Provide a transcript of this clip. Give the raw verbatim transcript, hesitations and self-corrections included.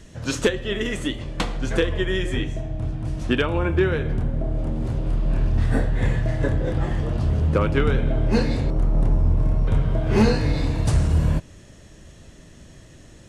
Just take it easy. Just take it easy. You don't want to do it. Don't do it.